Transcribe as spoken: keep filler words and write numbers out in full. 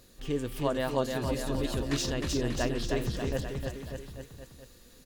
Käse vor der Haustür, siehst du mich und mich schneit dir in deine Stiefel.